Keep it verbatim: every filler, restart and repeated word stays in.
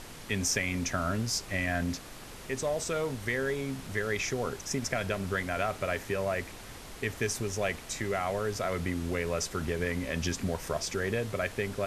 insane turns, and it's also very, very short. It seems kind of dumb to bring that up, but I feel like if this was like two hours, I would be way less forgiving and just more frustrated. But I think like